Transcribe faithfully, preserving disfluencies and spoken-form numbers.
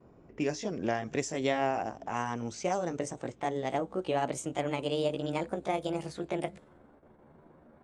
investigación. La empresa ya ha anunciado, la empresa forestal Arauco, que va a presentar una querella criminal contra quienes resulten responsables